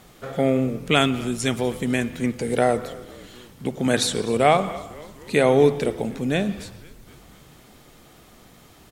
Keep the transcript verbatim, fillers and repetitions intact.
Com o Plano de Desenvolvimento Integrado do Comércio Rural, que é a outra componente.